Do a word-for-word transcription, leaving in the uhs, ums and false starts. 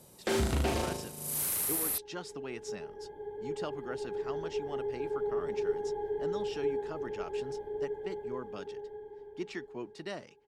Progressive. It works just the way it sounds. You tell Progressive how much you want to pay for car insurance, and they'll show you coverage options that fit your budget. Get your quote today